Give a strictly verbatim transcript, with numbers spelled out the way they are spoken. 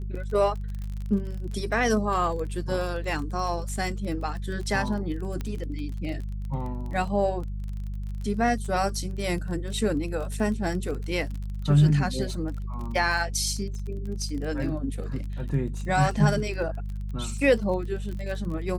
比如说，嗯，迪拜的话，我觉得两到三天吧，就是加上你落地的那一天。哦。然后，迪拜主要景点可能就是有那个帆船酒店，就是它是什么加七星级的那种酒店。啊，对。然后它的那个噱头就是那个什么永